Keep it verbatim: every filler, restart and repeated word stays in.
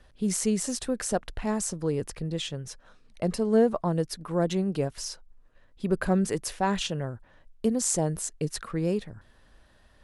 He ceases to accept passively its conditions and to live on its grudging gifts. He becomes its fashioner, in a sense, its creator.